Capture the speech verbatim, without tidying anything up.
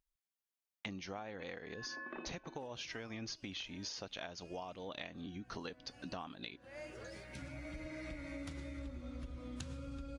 In drier areas, typical Australian species such as wattle and eucalypt dominate.